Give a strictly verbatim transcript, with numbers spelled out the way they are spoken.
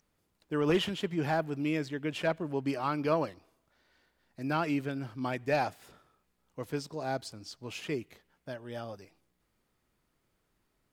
The relationship you have with me as your good shepherd will be ongoing, and not even my death or physical absence will shake that reality.